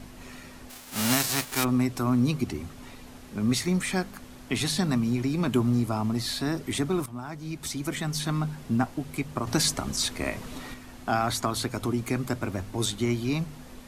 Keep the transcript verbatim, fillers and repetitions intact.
Neřekl mi to nikdy. Myslím však, že se nemýlím, domnívám-li se, že byl v mládí přívržencem nauky protestantské a stal se katolíkem teprve později,